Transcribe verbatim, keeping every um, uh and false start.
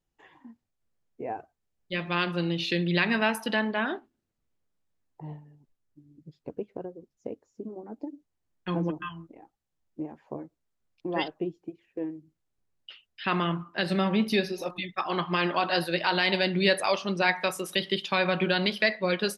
Ja. Ja, wahnsinnig schön. Wie lange warst du dann da? Äh, ich glaube, ich war da so sechs, sieben Monate. Oh, also, wow. Ja, ja, voll. War richtig schön. Hammer. Also Mauritius ist auf jeden Fall auch nochmal ein Ort. Also alleine, wenn du jetzt auch schon sagst, dass es richtig toll war, du dann nicht weg wolltest,